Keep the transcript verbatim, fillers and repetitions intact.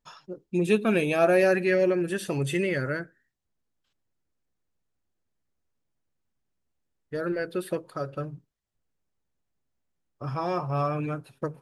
मुझे तो नहीं आ रहा यार, ये वाला मुझे समझ ही नहीं आ रहा है। यार मैं तो सब खाता हूँ। हाँ हाँ, मैं तो सब